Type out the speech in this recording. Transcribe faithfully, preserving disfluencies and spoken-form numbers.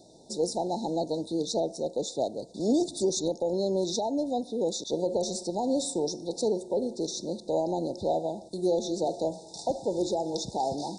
Wysłana Hanna Gronkiewicz-Waltz jako świadek. Nikt już nie powinien mieć żadnych wątpliwości, że wykorzystywanie służb do celów politycznych to łamanie prawa i grozi za to odpowiedzialność karna.